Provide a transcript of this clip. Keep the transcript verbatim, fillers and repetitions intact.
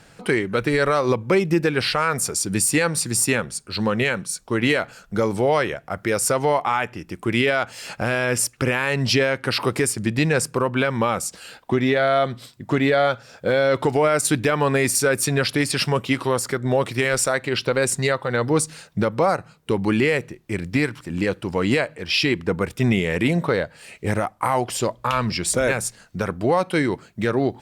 Bet tai yra labai didelis šansas visiems, visiems žmonėms, kurie galvoja apie savo ateitį, kurie e, sprendžia kažkokias vidinės problemas, kurie, kurie e, kovoja su demonais atsineštais iš mokyklos, kad mokytojas sakė, iš tavęs nieko nebus. Dabar tobulėti ir dirbti Lietuvoje ir šiaip dabartinėje rinkoje yra aukso amžius, Taip. Nes darbuotojų gerų